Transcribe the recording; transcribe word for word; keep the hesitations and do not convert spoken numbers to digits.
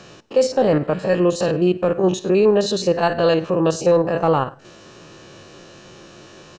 Què esperem per fer-lo servir per construir una societat de la informació en català?